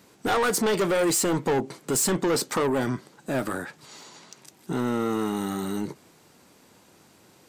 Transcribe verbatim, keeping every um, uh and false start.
Now let's make a very simple, the simplest program ever. Uh,